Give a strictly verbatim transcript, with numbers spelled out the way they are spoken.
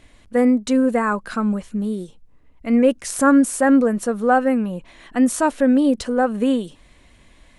Then do thou come with me, and make some semblance of loving me, and suffer me to love thee.